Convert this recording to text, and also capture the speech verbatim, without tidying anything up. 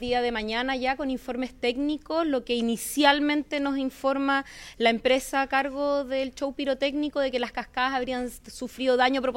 día de mañana ya con informes técnicos, lo que inicialmente nos informa la empresa a cargo del show pirotécnico de que las cascadas habrían sufrido daño proporcional